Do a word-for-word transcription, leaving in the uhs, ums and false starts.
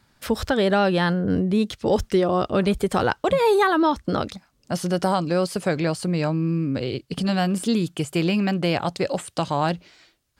fortere i dag enn de gikk på åtti- og nitti-tallet. Og det gjelder maten også. Altså, dette handler jo selvfølgelig også mye om, ikke nødvendigvis likestilling, men det at vi ofte har